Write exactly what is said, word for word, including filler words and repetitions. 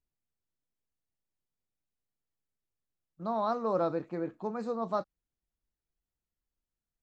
No, allora, perché per come sono fatto